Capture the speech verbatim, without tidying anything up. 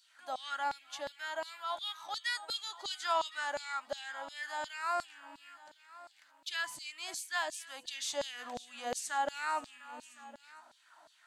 دارم که برم آقا خودت بگو کجا برم در بدرم کسی نیست دست بکشه روی سرم